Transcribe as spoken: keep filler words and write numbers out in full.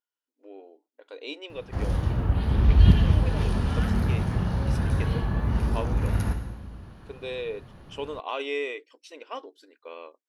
뭐 약간 A님 같은 경우는 겹치는 게 있을 수 있겠죠. 과목이라서. 근데 저는 아예 겹치는 게 하나도 없으니까